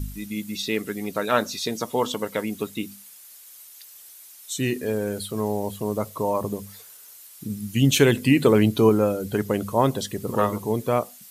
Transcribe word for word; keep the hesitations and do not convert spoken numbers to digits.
di, di, di sempre di un italiano, anzi senza forse, perché ha vinto il titolo. Sì, eh, sono, sono d'accordo. Vincere il titolo, ha vinto il three point contest, che per quello che conta